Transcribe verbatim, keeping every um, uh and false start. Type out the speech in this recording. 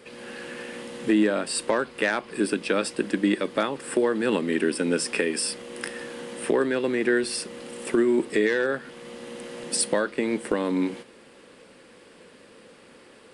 The uh, spark gap is adjusted to be about four millimeters in this case. Four millimeters through air sparking from